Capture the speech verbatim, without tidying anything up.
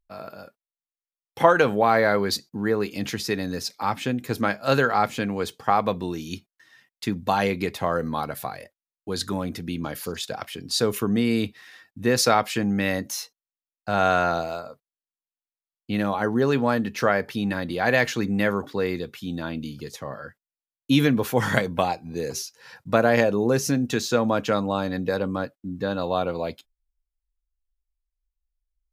uh, part of why I was really interested in this option, because my other option was probably to buy a guitar and modify it, was going to be my first option. So for me, this option meant, uh, you know, I really wanted to try a P ninety. I'd actually never played a P ninety guitar, even before I bought this, but I had listened to so much online and done a, done a lot of like